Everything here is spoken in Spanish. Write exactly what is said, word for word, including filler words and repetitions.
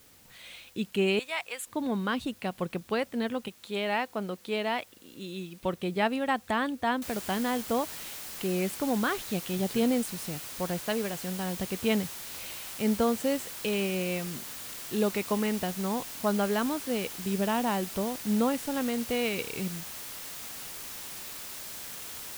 Y que ella es como mágica porque puede tener lo que quiera, cuando quiera, y porque ya vibra tan, tan, pero tan alto que es como magia que ella tiene en su ser por esta vibración tan alta que tiene. Entonces, eh, lo que comentas, ¿no? Cuando hablamos de vibrar alto, no es solamente... Eh,